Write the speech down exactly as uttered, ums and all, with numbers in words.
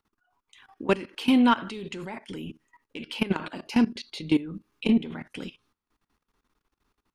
What it cannot do directly, it cannot attempt to do indirectly.